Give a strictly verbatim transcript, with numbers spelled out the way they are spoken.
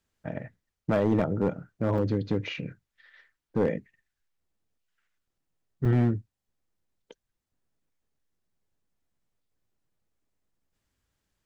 哎，买一两个，然后就就吃。对，嗯，